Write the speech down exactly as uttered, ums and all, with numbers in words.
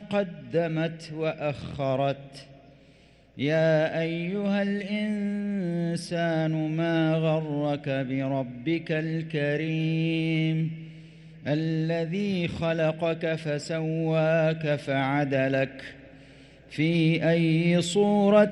قدمت وأخرت. يا أيها الإنسان ما غرك بربك الكريم الذي خلقك فسواك فعدلك في أي صورة